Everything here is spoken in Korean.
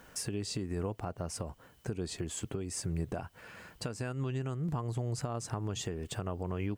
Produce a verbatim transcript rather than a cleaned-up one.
쓰리 씨디로 받아서 들으실 수도 있습니다. 자세한 문의는 방송사 사무실 전화번호 육